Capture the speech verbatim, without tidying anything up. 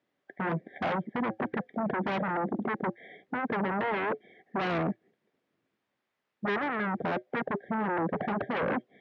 À, phải rất là tích cực nhưng thực ra thì mình cũng tiêu cực. Nhưng cái vấn đề ấy là nếu mà mình có tiêu cực khi mà mình có than thở ấy,